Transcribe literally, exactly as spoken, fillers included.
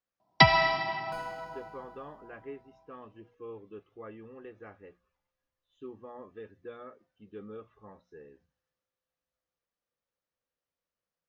Cependant, la résistance du fort de Troyon les arrête, sauvant Verdun qui demeure française.